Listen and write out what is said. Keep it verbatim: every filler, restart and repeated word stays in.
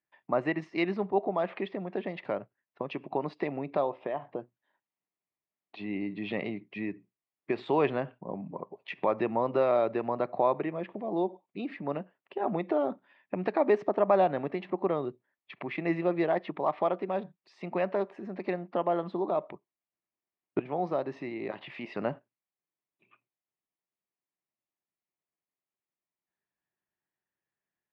Mas eles, eles um pouco mais porque eles têm muita gente, cara. Então, tipo, quando você tem muita oferta de, de, gen- de pessoas, né? Tipo, a demanda, a demanda cobre, mas com valor ínfimo, né? Porque é muita, é muita cabeça pra trabalhar, né? Muita gente procurando. Tipo, o chinesinho vai virar, tipo, lá fora tem mais cinquenta, sessenta querendo trabalhar no seu lugar, pô. Eles vão usar desse artifício, né?